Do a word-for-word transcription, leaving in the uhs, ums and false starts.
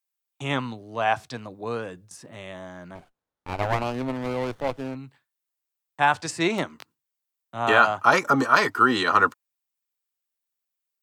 him left in the woods, and I don't want to even really fucking have to see him. Uh, yeah, I I mean, I agree one hundred percent.